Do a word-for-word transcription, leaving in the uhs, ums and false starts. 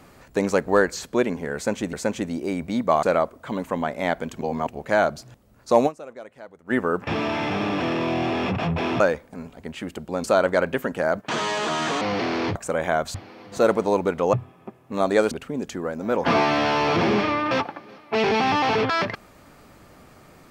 Things like where it's splitting here, essentially, essentially the A B box setup coming from my amp into multiple cabs. So on one side I've got a cab with reverb, play, and I can choose to blend. Side I've got a different cab that I have set up with a little bit of delay, and on the other between the two right in the middle.